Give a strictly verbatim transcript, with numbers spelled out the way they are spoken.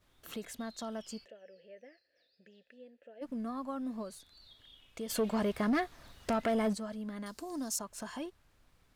नेटफ्लिक्समा चलचित्रहरू हेर्दा भिपिएन प्रयोग नगर्नुहोस्। त्यसो गरेकामा तपाईँलाई जरिमाना पो हुन सक्छ है।